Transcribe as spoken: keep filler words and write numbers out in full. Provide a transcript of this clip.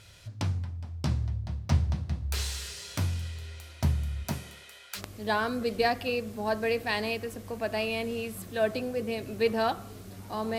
राम विद्या के बहुत बड़े फ़ैन हैं, ये तो सबको पता ही है, and he is flirting with him with her. और मैं